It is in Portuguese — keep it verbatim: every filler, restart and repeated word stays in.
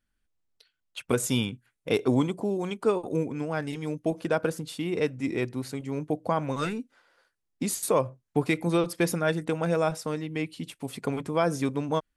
Tipo assim, é, o único, única, um, num anime um pouco que dá pra sentir é, de- é do Sung um pouco com a mãe e só. Porque com os outros personagens ele tem uma relação ali meio que, tipo, fica muito vazio. No